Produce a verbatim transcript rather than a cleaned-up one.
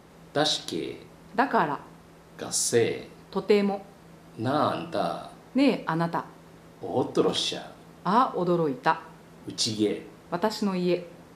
だしけだからがせとてもなんだねえあなたおっとろっしゃあ驚いたうちげ私の家